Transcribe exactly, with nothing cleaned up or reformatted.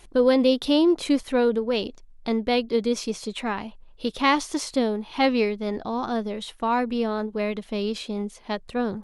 But when they came to throw the weight, and begged Odysseus to try, he cast a stone heavier than all others far beyond where the Phaeacians had thrown.